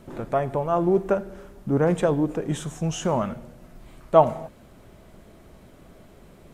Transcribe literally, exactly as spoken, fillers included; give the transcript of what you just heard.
Tá? Então, na luta, durante a luta, isso funciona. Então,